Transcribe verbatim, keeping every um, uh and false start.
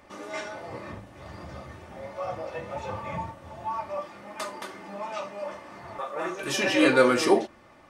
This is the end of the show.